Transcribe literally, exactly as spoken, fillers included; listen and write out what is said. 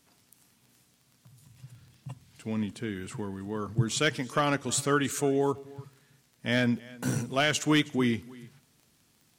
twenty-two is where we were. We're Second Chronicles thirty-four, and last week we